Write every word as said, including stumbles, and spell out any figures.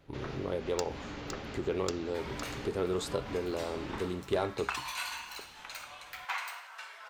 Noi abbiamo, più che noi, il proprietario dello sta- del, dell'impianto